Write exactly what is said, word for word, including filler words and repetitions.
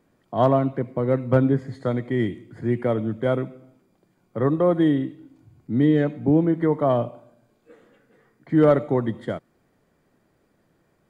అలాంటి పగడ్బందీ సిస్టానికి శ్రీకారం చుట్టారు. రెండోది, మీ భూమికి ఒక క్యూఆర్ కోడ్ ఇచ్చారు.